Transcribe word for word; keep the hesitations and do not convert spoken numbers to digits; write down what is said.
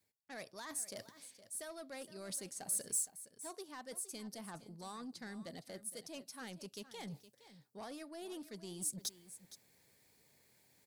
All right, last tip, celebrate your successes. Healthy habits tend to have long-term benefits that take time to kick in. While you're waiting for these,